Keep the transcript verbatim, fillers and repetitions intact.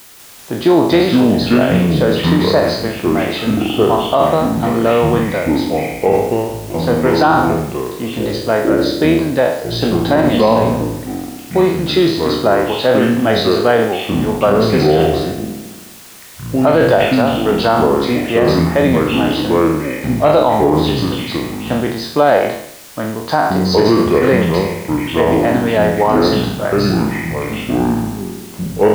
The dual digits display shows two sets of information on upper and lower windows. So for example, you can display both speed and depth simultaneously, or you can choose to display whatever information is available from your both systems. Other data, for example G P S and heading information from other onboard systems, can be displayed when your tactic system is linked via the N V A wireless interface.